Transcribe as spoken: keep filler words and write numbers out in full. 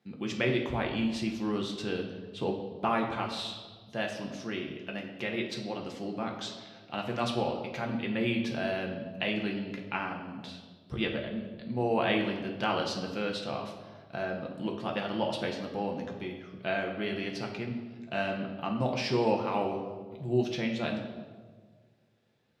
which made it quite easy for us to sort of bypass their front three and then get it to one of the fullbacks. And I think that's what it kind of it made um, Ayling and yeah, but more Ayling than Dallas in the first half um, look like they had a lot of space on the ball and they could be uh, really attacking. Um, I'm not sure how Wolves changed that in